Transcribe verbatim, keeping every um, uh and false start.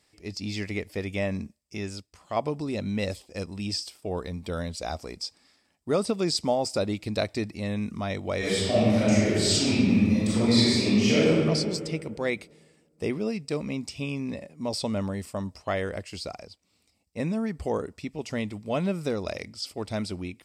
it's easier to get fit again is probably a myth, at least for endurance athletes. Relatively small study conducted in my wife's home country of Sweden in twenty sixteen showed that when muscles take a break, they really don't maintain muscle memory from prior exercise. In the report, people trained one of their legs four times a week